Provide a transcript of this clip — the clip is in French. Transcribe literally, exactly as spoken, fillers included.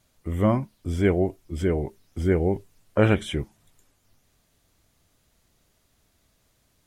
vingt zéro zéro zéro Ajaccio